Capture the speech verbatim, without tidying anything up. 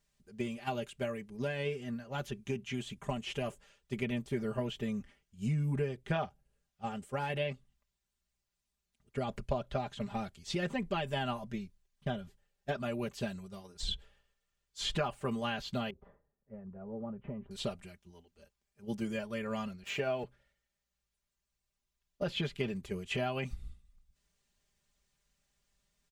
being Alex Barry-Boulet, and lots of good, juicy crunch stuff to get into. They're hosting Utica on Friday. Drop the puck, talk some hockey. See, I think by then I'll be kind of at my wit's end with all this stuff from last night, and uh, we'll want to change the subject a little bit. And we'll do that later on in the show. Let's just get into it, shall we?